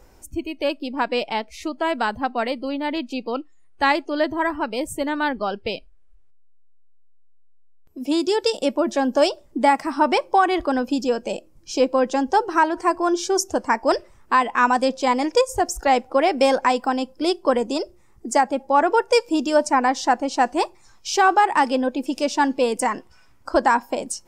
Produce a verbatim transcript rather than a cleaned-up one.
স্থিতিতে কিভাবে এক সুতায় বাঁধা পড়ে দুই নারীর জীবন তাই তুলে ধরা হবে সিনেমার গল্পে। ভিডিওটি এ পর্যন্তই, দেখা হবে পরের কোনো ভিডিওতে। সে পর্যন্ত ভালো থাকুন, সুস্থ থাকুন আর আমাদের চ্যানেলটি সাবস্ক্রাইব করে বেল আইকনে ক্লিক করে দিন যাতে পরবর্তী ভিডিও ছাড়ার সাথে সাথে সবার আগে নোটিফিকেশন পেয়ে যান। খোদা হাফেজ।